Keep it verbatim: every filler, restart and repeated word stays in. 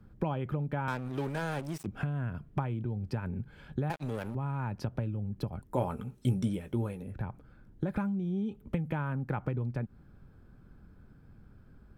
ปล่อยโครงการลูน่ายี่สิบห้าไปดวงจันทร์และเหมือนว่าจะไปลงจอดก่อนอินเดียด้วยนะครับและครั้งนี้เป็นการกลับไปดวงจันทร์